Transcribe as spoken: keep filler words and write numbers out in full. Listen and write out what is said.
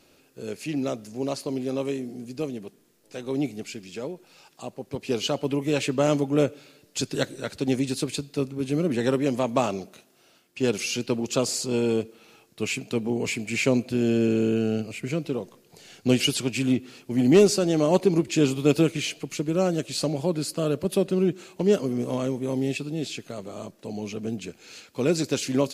film na dwunastomilionowej widowni, bo tego nikt nie przewidział, a po, po pierwsze, a po drugie ja się bałem w ogóle, czy to, jak, jak to nie wyjdzie, co to będziemy robić. Jak ja robiłem Wabank pierwszy, to był czas, to, to był osiemdziesiąty, osiemdziesiąty rok. No i wszyscy chodzili, mówili, mięsa nie ma, o tym róbcie, że tutaj to jakieś poprzebieranie, jakieś samochody stare, po co o tym robić? O, mię- o, ja mówię, o mięsie to nie jest ciekawe, a to może będzie. Koledzy też filmowcy